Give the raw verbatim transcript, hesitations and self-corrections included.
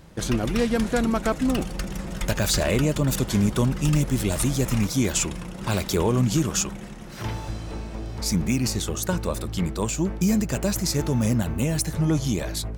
Για συναυλία για μηχάνημα καπνού. Τα καυσαέρια των αυτοκινήτων είναι επιβλαβή για την υγεία σου, αλλά και όλων γύρω σου. Συντήρησε σωστά το αυτοκίνητό σου ή αντικατάστησέ το με ένα νέας τεχνολογίας.